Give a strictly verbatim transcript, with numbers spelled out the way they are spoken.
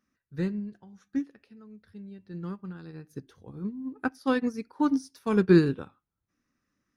Wenn auf Bilderkennung trainierte neuronale Netze träumen, erzeugen sie kunstvolle Bilder.